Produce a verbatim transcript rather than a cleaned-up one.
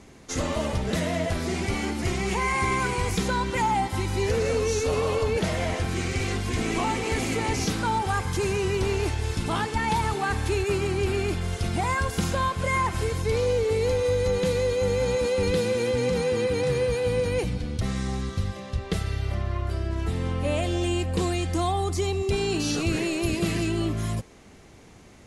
Sobrevivi. Eu sobrevivi. Eu sobrevivi. Por isso estou aqui. Olha eu aqui. Eu sobrevivi. Ele cuidou de mim.